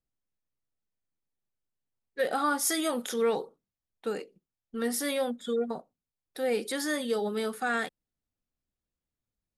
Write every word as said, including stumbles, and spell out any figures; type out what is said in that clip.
对，然后是用猪肉，对，我们是用猪肉，对，就是有我们有放。